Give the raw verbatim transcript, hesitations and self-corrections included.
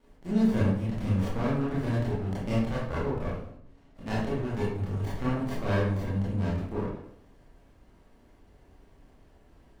In a sense, he seems far more representative of the anti-Bible party, an active related to his term expired in seventeen ninety-four.